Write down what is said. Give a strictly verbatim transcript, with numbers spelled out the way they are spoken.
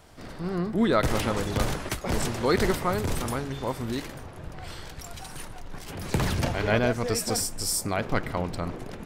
Mhm. Buhjagd wahrscheinlich lieber. Es sind Leute gefallen, da mache ich mich mal auf den Weg. Alleine einfach das, das, das Sniper countern.